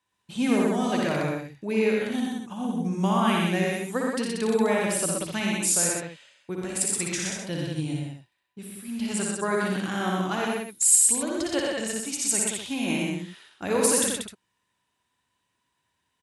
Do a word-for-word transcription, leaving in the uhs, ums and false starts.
Here a while ago, we're in an old mine. They've ripped a door out of some planks, so we're basically trapped in here. Your friend has a broken arm. I've splintered it as best as I can. I also took